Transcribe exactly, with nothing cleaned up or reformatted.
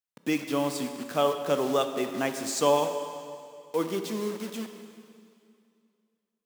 Big John so you can cuddle up, they nice and soft, or get you, get you